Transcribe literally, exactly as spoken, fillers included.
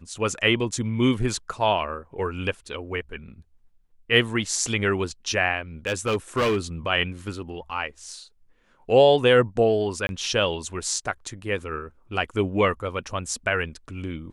was able to move his car or lift a weapon. Every slinger was jammed as though frozen by invisible ice. All their balls and shells were stuck together like the work of a transparent glue.